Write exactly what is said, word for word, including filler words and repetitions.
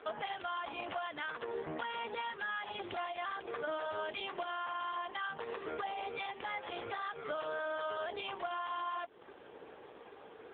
Usemaji Bwana kwenye maisha yako ni Bwana, kwenye kazi zako ni Bwana.